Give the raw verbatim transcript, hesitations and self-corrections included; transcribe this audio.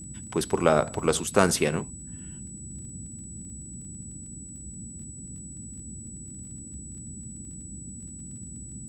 pues por la, por la sustancia, ¿no?